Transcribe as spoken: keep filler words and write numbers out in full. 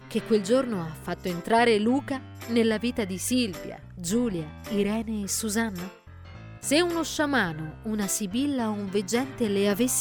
che quel giorno ha fatto entrare Luca nella vita di Silvia, Giulia, Irene e Susanna? Se uno sciamano, una sibilla o un veggente le avesse